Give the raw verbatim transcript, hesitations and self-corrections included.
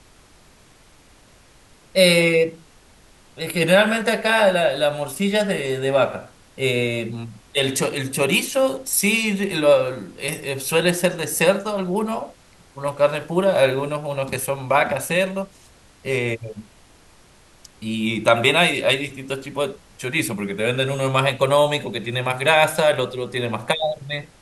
Eh, Generalmente acá la, la morcilla es de, de vaca. Eh, el, cho- el chorizo sí lo- eh, eh, suele ser de cerdo algunos, unos carne pura, algunos unos que son vaca, cerdo. eh, y también hay, hay distintos tipos de chorizo, porque te venden uno más económico que tiene más grasa, el otro tiene más carne.